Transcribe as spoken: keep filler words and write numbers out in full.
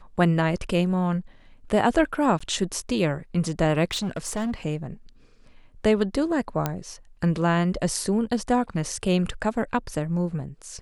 When night came on, the other craft should steer in the direction of Sandhaven. They would do likewise, and land as soon as darkness came to cover up their movements.